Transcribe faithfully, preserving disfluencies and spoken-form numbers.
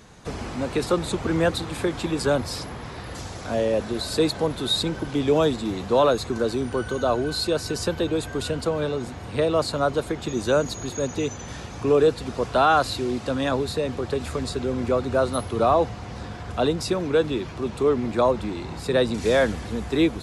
Na questão do suprimento de fertilizantes, é, dos seis vírgula cinco bilhões de dólares que o Brasil importou da Rússia, sessenta e dois por cento são relacionados a fertilizantes, principalmente cloreto de potássio, e também a Rússia é importante fornecedor mundial de gás natural, além de ser um grande produtor mundial de cereais de inverno, trigo.